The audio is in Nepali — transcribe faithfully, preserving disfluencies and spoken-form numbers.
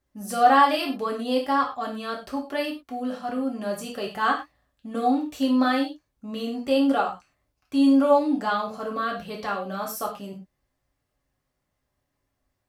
जराले बनिएका अन्य थुप्रै पुलहरू नजिकैका नोङथिम्माई, मिन्तेङ र तिन्रोङ गाउँहरूमा भेट्टाउन सकिन्छन्।